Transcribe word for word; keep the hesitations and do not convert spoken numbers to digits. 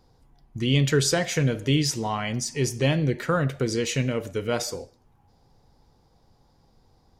The intersection of these lines is then the current position of the vessel.